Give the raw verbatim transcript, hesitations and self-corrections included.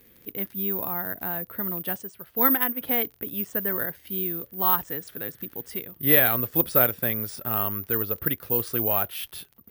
If you are a criminal justice reform advocate, but you said there were a few losses for those people too. Yeah, on the flip side of things, um, there was a pretty closely watched